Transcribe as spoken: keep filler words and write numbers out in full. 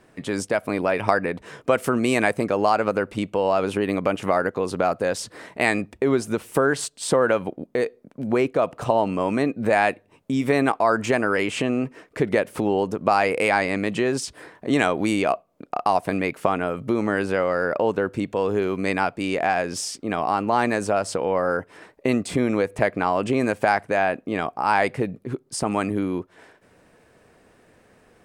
which is definitely lighthearted. But for me, and I think a lot of other people, I was reading a bunch of articles about this, and it was the first sort of wake-up call moment that even our generation could get fooled by A I images. You know, we often make fun of boomers or older people who may not be as, you know, online as us or in tune with technology. And the fact that, you know, I could, someone who